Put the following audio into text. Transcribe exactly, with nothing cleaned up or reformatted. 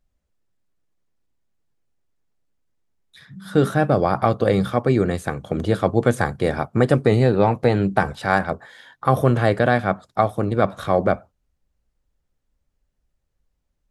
คือแค่แบบว่าเอาตัวเองเข้าไปอยู่ในสังคมที่เขาพูดภาษาอังกฤษครับไม่จำเป็นที่จะต้องเป็นต่างชาติครับเอาคนไทยก็ได้ครับเอาคนที่แบบเขาแบบ